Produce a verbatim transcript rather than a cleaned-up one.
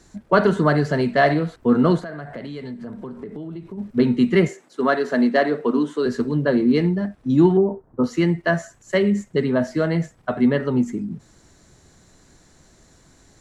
cuatro sumarios sanitarios por no usar mascarilla en el transporte público, veintitrés sumarios sanitarios por uso de segunda vivienda y hubo doscientas seis derivaciones a primer domicilio.